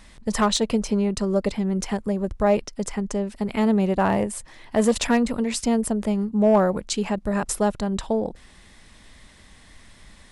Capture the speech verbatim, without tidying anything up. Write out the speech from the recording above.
Natasha continued to look at him intently with bright, attentive, and animated eyes, as if trying to understand something more which he had perhaps left untold.